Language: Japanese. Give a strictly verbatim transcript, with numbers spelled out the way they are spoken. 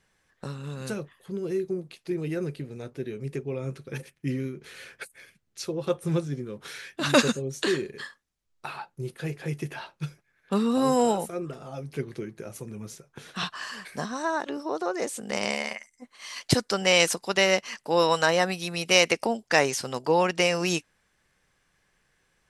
じゃあ、あこの英語もきっと今嫌な気分になってるよ、見てごらんとかっていう、挑発混じりの言い方をして、あ、にかい書いてた。あ、あ、お母おー。さんだ、みたいなことを言って遊んでました。あ、なるほどですね。ちょっとね、そこで、こう、悩み気味で、で、今回、そのゴールデンウィーク